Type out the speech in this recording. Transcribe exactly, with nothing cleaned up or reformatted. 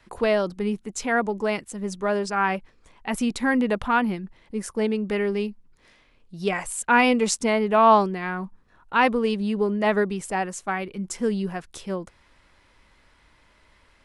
quailed beneath the terrible glance of his brother's eye as he turned it upon him, exclaiming bitterly, "Yes, I understand it all now. I believe you will never be satisfied until you have killed."